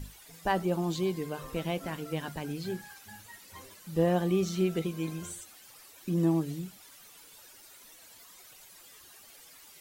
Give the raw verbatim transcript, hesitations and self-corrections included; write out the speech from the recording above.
Pas dérangé de voir Perrette arriver à pas léger. Beurre léger, brie délice, une envie.